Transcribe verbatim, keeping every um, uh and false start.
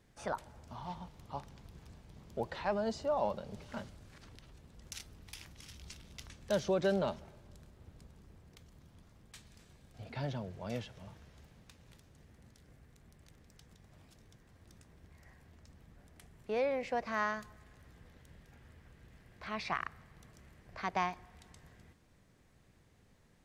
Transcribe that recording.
去了。好好好好，我开玩笑的，你看。但说真的，你看上五王爷什么了？别人说他，他傻，他呆。